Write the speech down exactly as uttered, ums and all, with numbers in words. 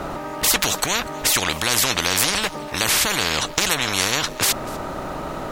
C'est pourquoi, sur le blason de la ville, la chaleur et la lumière